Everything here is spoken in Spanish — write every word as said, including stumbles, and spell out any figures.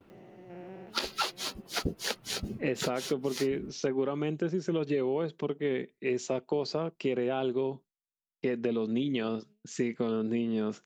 Exacto, porque seguramente si se los llevó es porque esa cosa quiere algo que es de los niños, sí, con los niños.